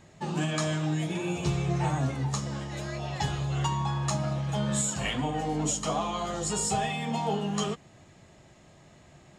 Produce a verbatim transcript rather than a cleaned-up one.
Merry night. Same old stars, the same old moon.